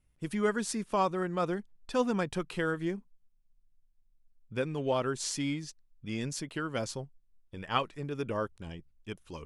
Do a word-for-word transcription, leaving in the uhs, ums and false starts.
If you ever see Father and Mother, tell them I took care of you." Then the water seized the insecure vessel, and out into the dark night it floated.